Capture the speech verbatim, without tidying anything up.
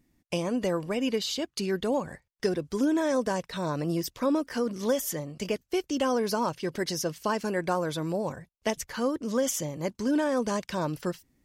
And they're ready to ship to your door. Go to Blue Nile dot com and use promo code LISTEN to get fifty dollars off your purchase of five hundred dollars or more. That's code LISTEN at Blue Nile dot com for